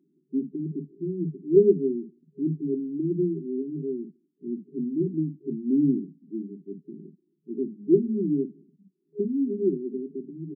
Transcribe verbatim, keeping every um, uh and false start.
We've got to cross over into another level of commitment to me, Jesus would say. Because then you will see here that the Bible